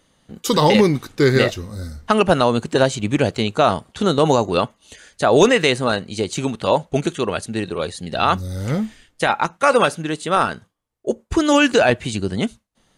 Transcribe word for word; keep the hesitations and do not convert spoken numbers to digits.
투 나오면 그때, 그때 해야죠. 네. 네. 한글판 나오면 그때 다시 리뷰를 할 테니까 투는 넘어가고요. 자, 원에 대해서만 이제 지금부터 본격적으로 말씀드리도록 하겠습니다. 네. 자, 아까도 말씀드렸지만 오픈월드 알피지거든요.